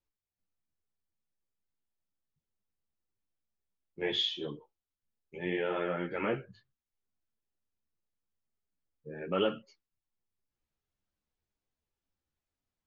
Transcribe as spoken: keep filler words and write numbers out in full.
ماشي يلا. هي جماد؟ آه، بلد؟